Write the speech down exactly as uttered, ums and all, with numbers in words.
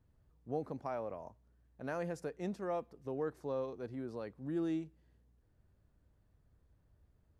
won't compile at all. And now he has to interrupt the workflow that he was like really